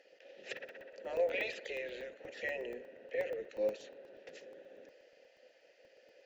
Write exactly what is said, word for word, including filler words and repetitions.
английский язык учение первый класс